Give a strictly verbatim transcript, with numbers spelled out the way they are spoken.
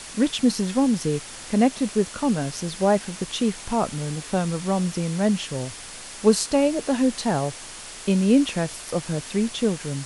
Rich Missus Romsey, connected with commerce as wife of the chief partner in the firm of Romsey and Renshaw, was staying at the hotel in the interests of her three children.